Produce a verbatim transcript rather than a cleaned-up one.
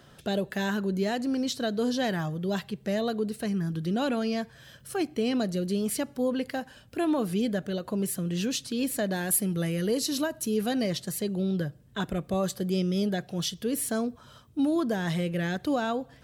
para o cargo de administrador-geral do arquipélago de Fernando de Noronha foi tema de audiência pública promovida pela Comissão de Justiça da Assembleia Legislativa nesta segunda. A proposta de emenda à Constituição muda a regra atual